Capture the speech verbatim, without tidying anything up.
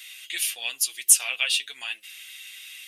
Gifhorn sowie zahlreiche Gemeinden.